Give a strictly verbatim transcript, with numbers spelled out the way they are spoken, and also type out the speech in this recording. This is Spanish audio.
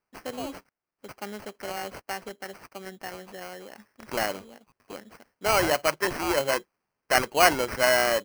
feliz es cuando se crea espacio para esos comentarios de odio. Claro. No, y aparte sí, o sea, tal cual, o sea,